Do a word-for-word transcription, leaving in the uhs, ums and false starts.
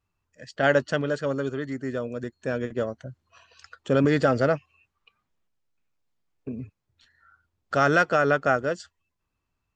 Start अच्छा मिला इसका मतलब ये थोड़ी जीत ही जाऊंगा, देखते हैं आगे क्या होता है। चलो मेरी चांस है ना। काला काला कागज,